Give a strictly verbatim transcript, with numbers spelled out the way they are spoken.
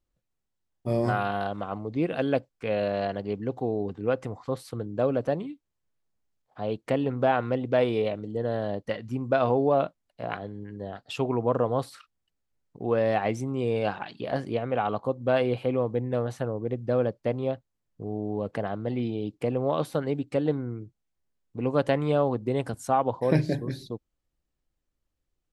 اه. مع مع المدير، قال لك آه، انا جايب لكم دلوقتي مختص من دولة تانية، هيتكلم بقى، عمال بقى يعمل لنا تقديم بقى هو عن شغله بره مصر، وعايزين ي- ي- يعمل علاقات بقى ايه حلوة بيننا مثلا وبين الدولة التانية. وكان عمال يتكلم هو اصلا ايه، بيتكلم بلغة تانية، والدنيا كانت صعبة خالص. بص،